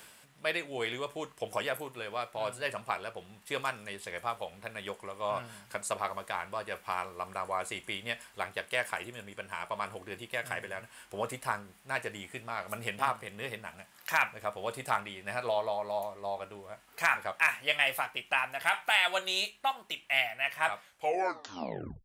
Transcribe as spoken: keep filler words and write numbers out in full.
ไม่ได้อวยหรือว่าพูดผมขออนุญาตพูดเลยว่าพอได้สัมผัสแล้วผมเชื่อมั่นในศักยภาพของท่านนายกแล้วก็สภากรรมการว่าจะพาลำดาวาสี่ปีเนี่ยหลังจากแก้ไขที่มันมีปัญหาประมาณหกเดือนที่แก้ไขไปแล้วผมว่าทิศทางน่าจะดีขึ้นมากมันเห็นภาพเห็นเนื้อเห็นหนังนะครับผมว่าทิศทางดีนะฮะรอรอรอรอกันดูครับครับอ่ะยังไงฝากติดตามนะครับแต่วันนี้ต้องติดแอร์นะครับเพราะว่า